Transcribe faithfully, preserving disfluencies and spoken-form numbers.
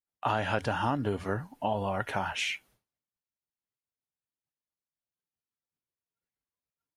I had to hand over all our cash.